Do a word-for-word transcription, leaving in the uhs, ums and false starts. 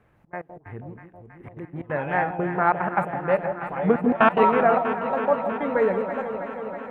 แม่เห็นอย่างนี้แต่แม่มึงมามึงมาอย่างนี้แล้วต้นคุณวิ่งไปอย่างนี้